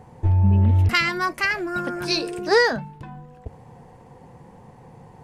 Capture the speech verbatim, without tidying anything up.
カモカモこっち。うん。